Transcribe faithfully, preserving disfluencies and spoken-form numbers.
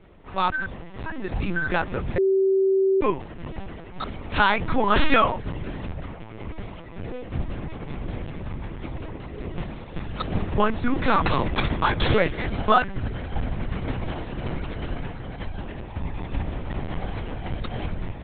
Wow, this team's got the Ooh. Taekwondo. One two combo. I press button.